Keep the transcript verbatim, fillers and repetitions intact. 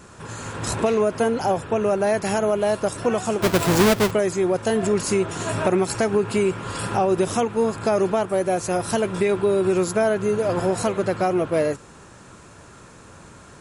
خپل وطن او خپل ولایت هر ولایت خپل خلکو ته خدمت وکړي شي وطن جوړ شي پرمختګ وکړي او د خلکو کاروبار پیدا شي خلک به روزګار دي خلکو ته کارونه پیدا